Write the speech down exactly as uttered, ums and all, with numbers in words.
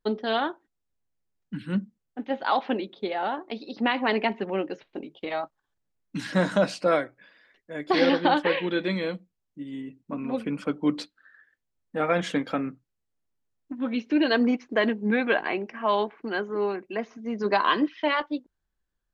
runter. Mhm. Und das ist auch von Ikea. Ich, ich merke, meine ganze Wohnung ist von Ikea. Stark. Ja, Ikea hat auf jeden Fall gute Dinge, die man Wo, auf jeden Fall gut ja, reinstellen kann. wo gehst du denn am liebsten deine Möbel einkaufen? Also lässt du sie sogar anfertigen?